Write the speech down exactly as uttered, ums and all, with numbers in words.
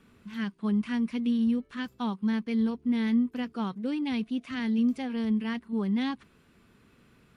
หากผลทางคดียุบพรรคออกมาเป็นลบนั้นประกอบด้วยนายพิธา ลิ้มเจริญรัตน์หัวหน้า